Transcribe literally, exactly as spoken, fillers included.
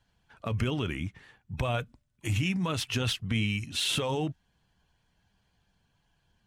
ability, but he must just be so